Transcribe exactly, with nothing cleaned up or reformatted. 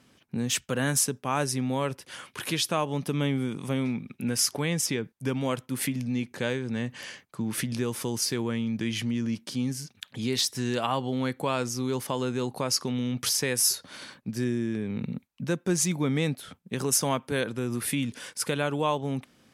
né? Esperança, paz e morte, porque este álbum também vem na sequência da morte do filho de Nick Cave, né? Que o filho dele faleceu em dois mil e quinze. E este álbum é quase, ele fala dele quase como um processo de, de apaziguamento em relação à perda do filho. Se calhar o álbum